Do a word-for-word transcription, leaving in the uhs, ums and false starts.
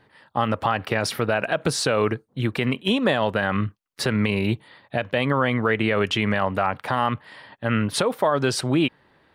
on the podcast for that episode, you can email them to me at bangarangradio at gmail dot com. And so far this week,